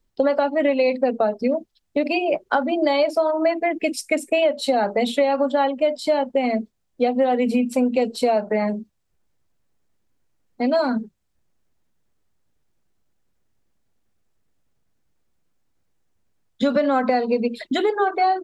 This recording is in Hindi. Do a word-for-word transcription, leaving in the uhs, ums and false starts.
तो मैं काफी रिलेट कर पाती हूँ, क्योंकि अभी नए सॉन्ग में फिर किस किसके ही अच्छे आते हैं, श्रेया घोषाल के अच्छे आते हैं या फिर अरिजीत सिंह के अच्छे आते हैं, है ना। जुबिन नौटियाल के भी, जुबिन नौटियाल